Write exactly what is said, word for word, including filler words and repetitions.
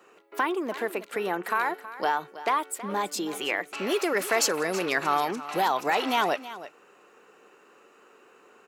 Finding the perfect pre-owned car? Well, that's much easier. Need to refresh a room in your home? Well, right now at